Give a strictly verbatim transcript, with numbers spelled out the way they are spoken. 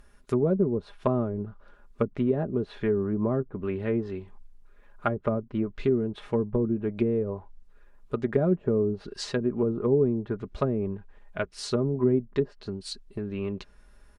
The weather was fine, but the atmosphere remarkably hazy. I thought the appearance foreboded a gale, but the gauchos said it was owing to the plain, at some great distance in the interior.